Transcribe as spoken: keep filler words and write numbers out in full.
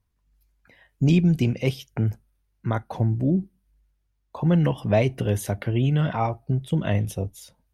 Neben dem Echten Macombu kommen noch weitere Saccharina-Arten zum Einsatz.